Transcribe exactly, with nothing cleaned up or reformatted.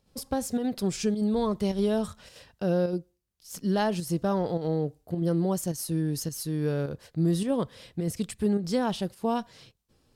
se passe même ton cheminement intérieur euh, là, je sais pas en, en combien de mois ça se, ça se euh, mesure, mais est-ce que tu peux nous dire à chaque fois